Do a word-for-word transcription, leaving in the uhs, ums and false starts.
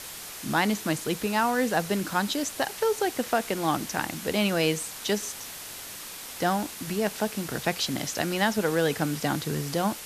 minus my sleeping hours, I've been conscious. That feels like a fucking long time. But anyways, just don't be a fucking perfectionist. I mean, that's what it really comes down to, is don't